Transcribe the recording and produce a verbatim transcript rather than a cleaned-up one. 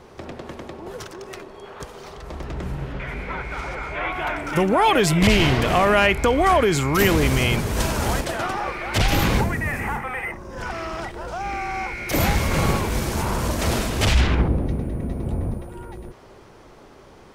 The world is mean, alright? The world is really mean.